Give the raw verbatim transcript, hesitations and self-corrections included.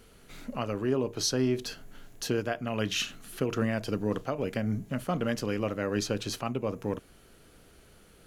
either real or perceived to that knowledge filtering out to the broader public. And you know, fundamentally, a lot of our research is funded by the broader